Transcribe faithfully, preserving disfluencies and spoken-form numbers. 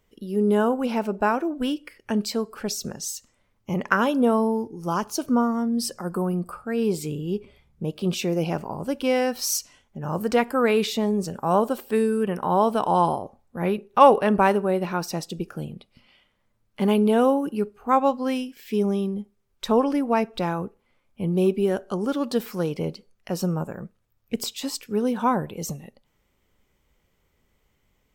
You know, we have about a week until Christmas, and I know lots of moms are going crazy making sure they have all the gifts and all the decorations and all the food and all the all, right? Oh, and by the way, the house has to be cleaned. And I know you're probably feeling totally wiped out and maybe a, a little deflated as a mother. It's just really hard, isn't it?